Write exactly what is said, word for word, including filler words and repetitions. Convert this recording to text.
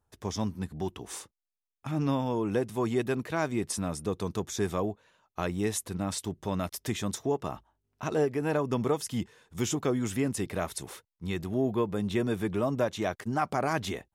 porządnych butów. Ano, ledwo jeden krawiec nas dotąd oprzywał, a jest nas tu ponad tysiąc chłopa. Ale generał Dąbrowski wyszukał już więcej krawców. Niedługo będziemy wyglądać jak na paradzie.